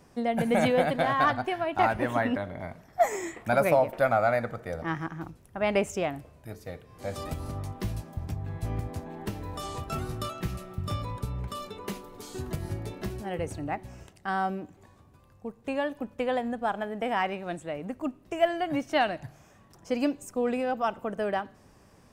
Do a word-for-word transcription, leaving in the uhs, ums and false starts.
ആദ്യമായിട്ടാണ്. നല്ല സോഫ്റ്റ് ആണ്, അതാണ് അതിന്റെ പ്രത്യേകത. അപ്പൊ ഞാൻ ടേസ്റ്റ് ചെയ്യാണ്. തീർച്ചയായിട്ടും ടേസ്റ്റ് ചെയ്യും. നല്ല ടേസ്റ്റ് ഉണ്ട്. കുട്ടികൾ കുട്ടികൾ എന്ന് പറഞ്ഞതിൻ്റെ കാര്യമൊക്കെ മനസ്സിലായി. ഇത് കുട്ടികളുടെ ഡിഷാണ്. ശരിക്കും സ്കൂളിലേക്ക് കൊടുത്തു വിടാം.